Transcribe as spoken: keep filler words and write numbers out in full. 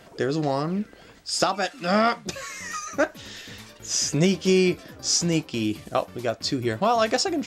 There's one. Stop it! Sneaky, sneaky. Oh, we got two here. Well, I guess I can